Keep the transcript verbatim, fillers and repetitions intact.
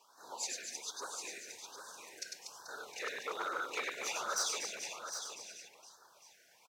Quelques, quelques informations.